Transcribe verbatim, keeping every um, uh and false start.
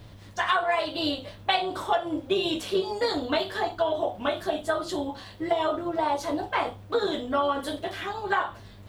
จะอะไรดีเป็นคนดีที่หนึ่งไม่เคยโกหกไม่เคยเจ้าชู้แล้วดูแลฉันตั้งแต่ตื่นนอนจนกระทั่งหลับ